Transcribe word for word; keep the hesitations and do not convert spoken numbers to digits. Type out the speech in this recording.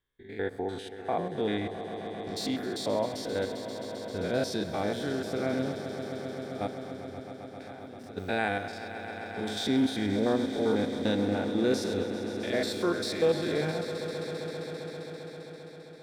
Air Force, probably the secret sauce that the best advisors that I know, uh, the past, which seems to be more important than that list of experts that you have.